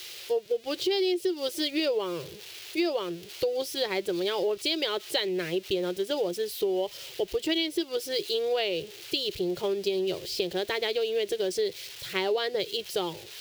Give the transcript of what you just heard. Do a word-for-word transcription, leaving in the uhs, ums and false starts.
我我不确定是不是越往越往都市还怎么样，我今天没有站哪一边哦，只是我是说，我不确定是不是因为地坪空间有限，可是大家又因为这个是台湾的一种